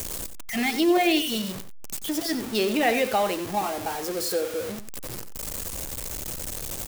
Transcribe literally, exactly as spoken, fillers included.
可能因为就是也越来越高龄化了吧，这个社会。